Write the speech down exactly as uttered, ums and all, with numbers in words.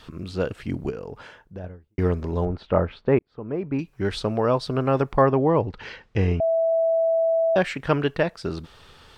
if you will, that are here in the Lone Star State. So maybe you're somewhere else in another part of the world and you actually come to Texas.